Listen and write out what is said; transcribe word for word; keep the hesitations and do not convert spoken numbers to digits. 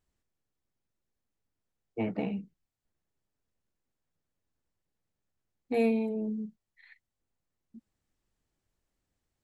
네네. 네.